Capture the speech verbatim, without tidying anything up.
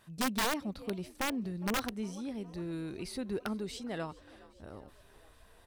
guéguerre entre les fans de Noir Désir et, de, et ceux de Indochine. Alors, euh,